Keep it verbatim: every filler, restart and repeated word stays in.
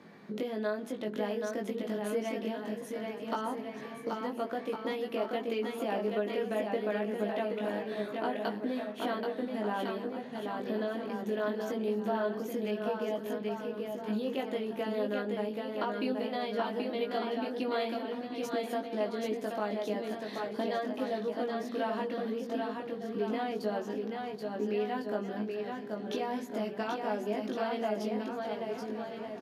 देहनान से टकराई, उसका दिल धक से रह गया। आप उसने फकत इतना ही कहकर तेजी से आगे बढ़कर बेड पे पड़ा दुपट्टा उठाया और अपने शानों पर फैला लिया। हनान इस दौरान उसे नींबा आंखों से देखे गया था। देखे गया था ये क्या तरीका है हनान भाई, आप यूं बिना इजाजत मेरे कमरे में क्यों आए हैं? किसने सख्त लहजे में इस्तफार किया था। हनान के लबों पर मुस्कुराहट उभरी थी। बिना इजाजत मेरा कमरा, क्या इस्तेहकाक आ गया तुम्हारे लहजे में?